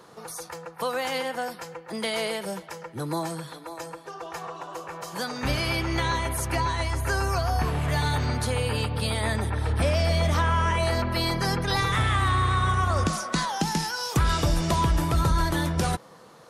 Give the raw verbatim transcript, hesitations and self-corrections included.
Forever and ever, no more. The midnight sky is the road I'm taking. Head high up in the clouds. I was born to run, I don't